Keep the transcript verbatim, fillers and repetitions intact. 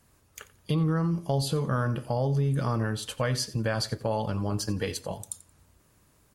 Ingram also earned All-League honors twice in basketball and once in baseball.